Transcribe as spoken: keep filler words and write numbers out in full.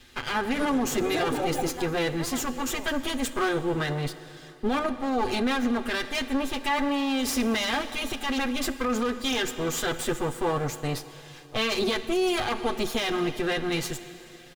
αδύναμο σημείο αυτής της κυβέρνησης, όπως ήταν και της προηγούμενης. Μόνο που η Νέα Δημοκρατία την είχε κάνει σημαία και είχε καλλιεργήσει προσδοκίες στους ψηφοφόρους της. Ε, γιατί αποτυχαίνουν οι κυβερνήσεις?